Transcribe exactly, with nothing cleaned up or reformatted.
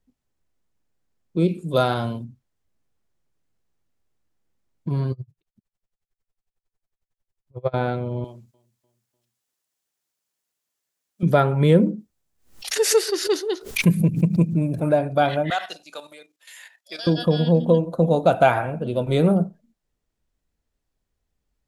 Quýt vàng. Ừm, vàng. Vàng miếng. Đang đang vàng đang đắt thì chỉ có miếng, chứ không không không không không có cả tảng, chỉ có miếng thôi.